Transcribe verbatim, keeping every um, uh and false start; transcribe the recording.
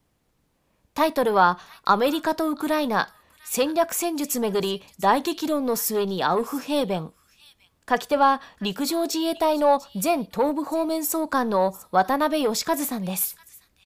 タイトルは、アメリカとウクライナ、戦略戦術めぐり大激論の末にアウフヘーベン。書き手は陸上自衛隊の前東部方面総監の渡辺義和さんです。